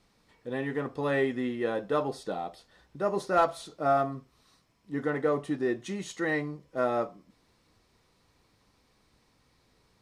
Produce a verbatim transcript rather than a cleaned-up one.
And then you're going to play the uh, double stops. Double stops, um, you're going to go to the G string, uh,